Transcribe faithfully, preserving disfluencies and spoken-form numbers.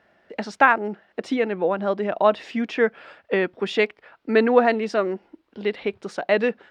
altså starten af tierne, hvor han havde det her Odd Future-projekt, øh, men nu er han ligesom lidt hægtet sig af det,